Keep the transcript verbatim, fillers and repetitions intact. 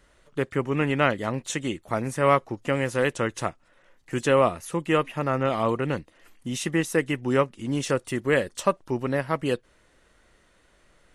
대표부는 이날 양측이 관세와 국경에서의 절차, 규제와 소기업 현안을 아우르는 이십일 세기 무역 이니셔티브의 첫 부분에 합의했